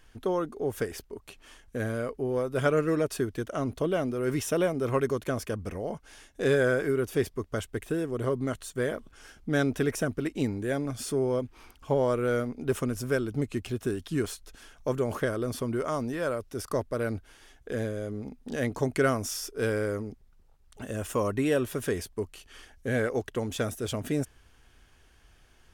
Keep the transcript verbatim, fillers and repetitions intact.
punkt org och Facebook. Eh, och det här har rullats ut i ett antal länder och i vissa länder har det gått ganska bra eh, ur ett Facebook-perspektiv och det har mötts väl. Men till exempel i Indien så har eh, det funnits väldigt mycket kritik just av de skälen som du anger, att det skapar en, eh, en konkurrens eh, fördel för Facebook eh, och de tjänster som finns.